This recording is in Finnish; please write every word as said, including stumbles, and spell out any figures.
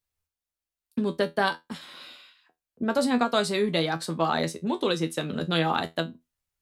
Mutta että mä tosiaan katsoin sen yhden jakson vaan ja sit mun tuli sitten semmoinen, että no jaa, että